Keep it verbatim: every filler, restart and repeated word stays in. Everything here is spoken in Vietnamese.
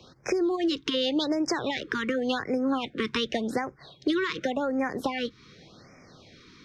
Khi mua nhiệt kế, mẹ nên chọn loại có đầu nhọn linh hoạt và tay cầm rộng, những loại có đầu nhọn dài.